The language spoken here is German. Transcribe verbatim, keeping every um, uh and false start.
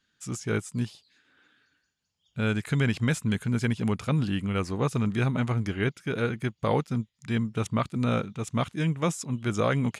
Das ist ja jetzt nicht, äh, die können wir nicht messen, wir können das ja nicht irgendwo dran legen oder sowas, sondern wir haben einfach ein Gerät ge- äh, gebaut, in dem das macht, in der, das macht irgendwas und wir sagen, okay,